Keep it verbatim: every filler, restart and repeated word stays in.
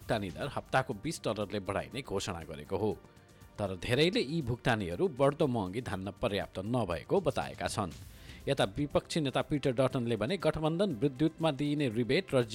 भुक्तानी दर हप्ताको बीस डलरले बढाइने घोषणा गरेको हो। तर धेरैले यी भुक्तानीहरू बढ्दो महँगी धान्न पर्याप्त नभएको बताएका छन्। यता विपक्षी नेता पिटर डटनले भने गठबन्धन विद्युतमा दिइने रिबेट र